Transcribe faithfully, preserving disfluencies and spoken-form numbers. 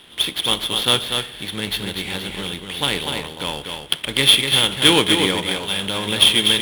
six months or so, he's mentioned that he hasn't really played a lot of golf. I guess you can't do a video of Orlando unless you